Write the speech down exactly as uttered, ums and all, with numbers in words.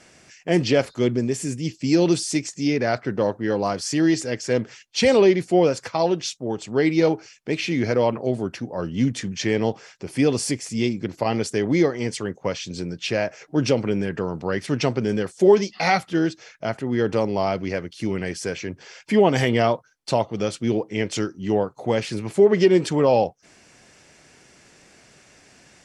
and Jeff Goodman. This is the Field of sixty-eight After Dark. We are live, Sirius X M, Channel eighty-four. That's College Sports Radio. Make sure you head on over to our YouTube channel, the Field of sixty-eight. You can find us there. We are answering questions in the chat. We're jumping in there during breaks. We're jumping in there for the afters. After we are done live, we have a Q and A session. If you want to hang out, talk with us, we will answer your questions. Before we get into it all,